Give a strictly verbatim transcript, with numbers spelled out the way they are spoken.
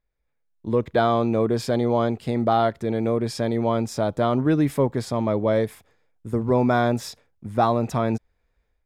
Look down, notice anyone, came back, didn't notice anyone, sat down, really focus on my wife, the romance, Valentine's.